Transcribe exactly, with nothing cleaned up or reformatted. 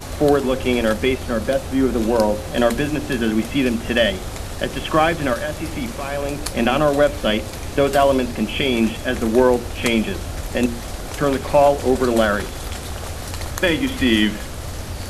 forward-looking and are based on our best view of the world and our businesses as we see them today. As described in our S E C filings and on our website, those elements can change as the world changes. And turn the call over to Larry. Thank you, Steve.